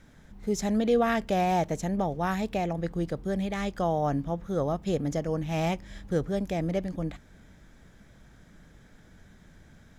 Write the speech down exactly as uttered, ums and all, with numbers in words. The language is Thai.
คือฉันไม่ได้ว่าแกแต่ฉันบอกว่าให้แกลองไปคุยกับเพื่อนให้ได้ก่อนเพราะเผื่อว่าเพจมันจะโดนแฮกเผื่อเพื่อนแกไม่ได้เป็นคน